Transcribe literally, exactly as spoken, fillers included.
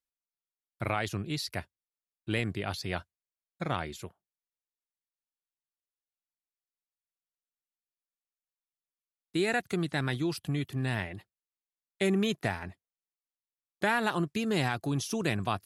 Raisun iskä, lempiasia, Raisu. Tiedätkö, mitä mä just nyt näen? En mitään. Täällä on pimeää kuin suden vatsa.